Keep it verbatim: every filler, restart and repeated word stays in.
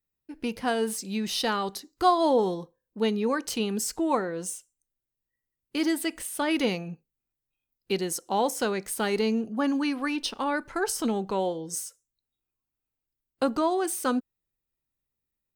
because you shout "Goal!" when your team scores. It is exciting. It is also exciting when we reach our personal goals. A goal is something